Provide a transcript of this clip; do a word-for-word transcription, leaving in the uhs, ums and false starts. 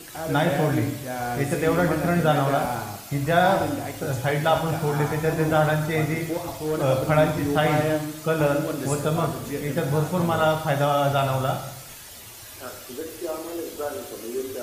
नाही सोडली याच्यात एवढा डिफरन्स जाणवला की ज्या साईडला आपण सोडले त्याच्यात त्या झाडांची जी फळांची साईज, कलर व चमक याच्यात भरपूर मला फायदा जाणवला.